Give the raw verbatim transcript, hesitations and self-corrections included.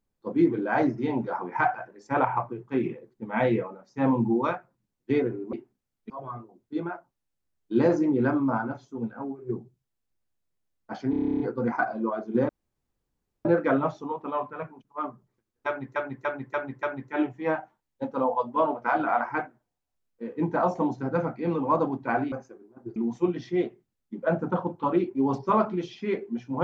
الطبيب اللي عايز ينجح ويحقق رسالة حقيقية اجتماعية ونفسية من جواه غير المية طبعا والقيمة، لازم يلمع نفسه من أول يوم عشان يقدر يحقق اللي هو عايزه. نرجع لنفس النقطة اللي أنا قلت لك من شوية، نتكلم نتكلم نتكلم نتكلم نتكلم فيها. أنت لو غضبان ومتعلق على حد، أنت أصلا مستهدفك إيه من الغضب والتعليق؟ الوصول لشيء، يبقى أنت تاخد طريق يوصلك للشيء، مش مهم